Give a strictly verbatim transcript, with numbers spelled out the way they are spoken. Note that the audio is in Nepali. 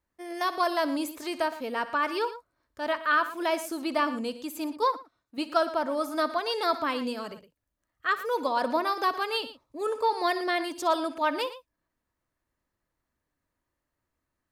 बल्ल बल्ल मिस्त्री त फेला पारियो, तर आफूलाई सुविधा हुने किसिमको विकल्प रोज्न पनि नपाइने अरे। आफ्नो घर बनाउँदा पनि उनको मनमानी चल्नुपर्ने?